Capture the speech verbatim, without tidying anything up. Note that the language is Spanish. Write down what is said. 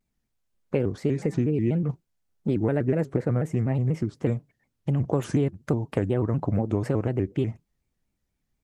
pero sí se sigue viendo. Igual allá las personas, imagínese usted en un concierto que allá duran como doce horas del pie.